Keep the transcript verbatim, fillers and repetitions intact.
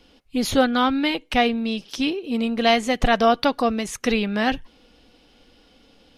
Il suo nome Kei Miki, in inglese tradotto come "Screamer",